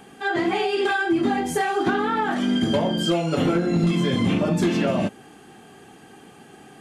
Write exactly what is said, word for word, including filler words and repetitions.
Hey Mum, you work so hard. Bob's on the boom, he's in Hunter's yard.